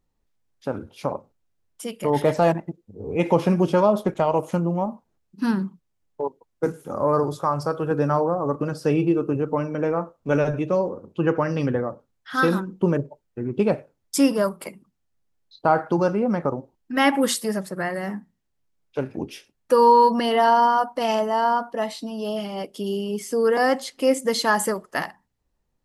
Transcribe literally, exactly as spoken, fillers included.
चल श्योर। ठीक है। तो कैसा है, एक क्वेश्चन पूछेगा, उसके चार ऑप्शन दूंगा। हम्म। तो फिर और उसका आंसर तुझे देना होगा। अगर तूने सही दी तो तुझे पॉइंट मिलेगा, गलत दी तो तुझे पॉइंट नहीं मिलेगा। हाँ हाँ। सेम तू मेरे को देगी, ठीक है। ठीक है, ओके। स्टार्ट तू कर रही है, मैं करूँ? मैं पूछती हूँ सबसे पहले। चल पूछ। तो मेरा पहला प्रश्न ये है कि सूरज किस दिशा से उगता है?